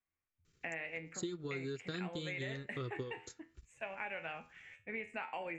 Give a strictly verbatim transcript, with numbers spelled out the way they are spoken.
Uh, and she was uh, standing in a boat. So I don't know. Maybe it's not always